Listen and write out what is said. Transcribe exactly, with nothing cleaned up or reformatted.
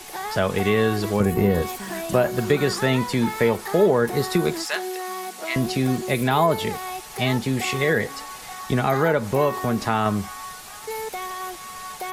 So it is what it is. But the biggest thing to fail forward is to accept it and to acknowledge it and to share it. You know, I read a book one time